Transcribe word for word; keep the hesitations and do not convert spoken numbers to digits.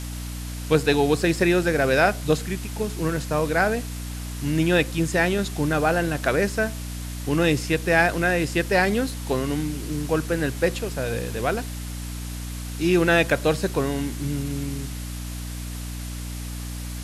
Pues digo, hubo seis heridos de gravedad, dos críticos, uno en estado grave, un niño de quince años con una bala en la cabeza, uno de diecisiete, una de diecisiete años con un, un golpe en el pecho, o sea, de, de bala, y una de catorce con un, un